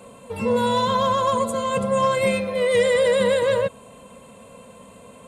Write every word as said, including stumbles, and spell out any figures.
Clouds are drawing near.